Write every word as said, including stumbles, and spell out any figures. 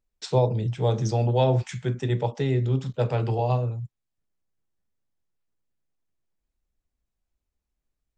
Oxford, mais tu vois, des endroits où tu peux te téléporter et d'autres où tu n'as pas le droit. euh.